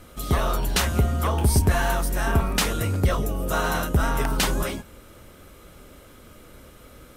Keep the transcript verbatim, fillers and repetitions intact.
Young, like your style, style, killing your vibe. If you ain't